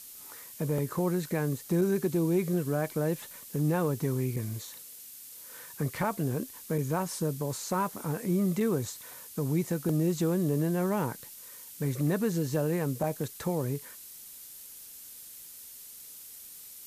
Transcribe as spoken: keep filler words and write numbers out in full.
Bij Cordes gans duidelijke doewigens raak leeft de nauwe doewigens. Een kabinet bij dat ze bosaf aan een duwis, de witte genizoen in Irak. Bij nebbezazeli en bakkers Tory